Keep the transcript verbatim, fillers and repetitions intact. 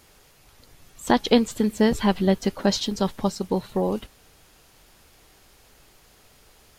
Such instances have led to questions of possible fraud.